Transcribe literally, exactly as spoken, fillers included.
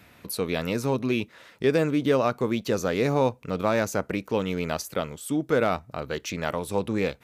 Sudcovia nezhodli, jeden videl ako víťaza jeho, no dvaja sa priklonili na stranu súpera a väčšina rozhoduje.